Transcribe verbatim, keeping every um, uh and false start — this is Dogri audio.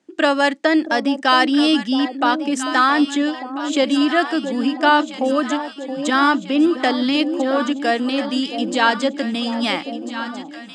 प्रवर्तन अधिकारियें गी पाकिस्तान च शरीरक गुहिका खोज जां बिन टल्लें खोज करने दी इजाजत नेईं ऐ।